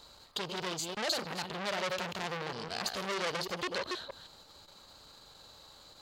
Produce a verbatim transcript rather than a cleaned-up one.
¿Qué diréis? No será la primera vez que ha entrado un asteroide de este tipo.